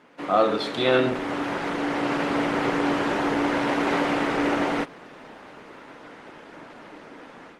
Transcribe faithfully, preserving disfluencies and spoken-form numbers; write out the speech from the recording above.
out of the skin.